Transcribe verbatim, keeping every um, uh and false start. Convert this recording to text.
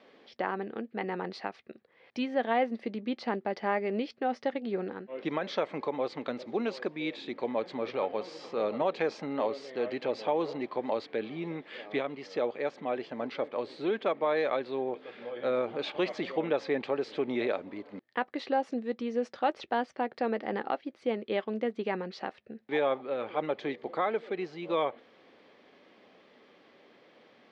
Damen- und Männermannschaften. Diese reisen für die Beachhandballtage nicht nur aus der Region an. Die Mannschaften kommen aus dem ganzen Bundesgebiet, die kommen zum Beispiel auch aus äh, Nordhessen, aus äh, Dittershausen, die kommen aus Berlin. Wir haben dieses Jahr auch erstmalig eine Mannschaft aus Sylt dabei, also äh, es spricht sich rum, dass wir ein tolles Turnier hier anbieten. Abgeschlossen wird dieses trotz Spaßfaktor mit einer offiziellen Ehrung der Siegermannschaften. Wir äh, haben natürlich Pokale für die Sieger.